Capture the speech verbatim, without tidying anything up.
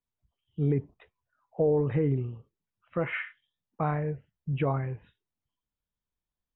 Lit. All hail, fresh, pious, joyous.